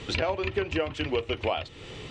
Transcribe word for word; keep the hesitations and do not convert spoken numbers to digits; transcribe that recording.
was held in conjunction with the class.